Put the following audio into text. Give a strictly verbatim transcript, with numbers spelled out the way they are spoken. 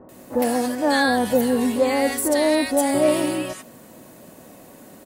Another yesterday.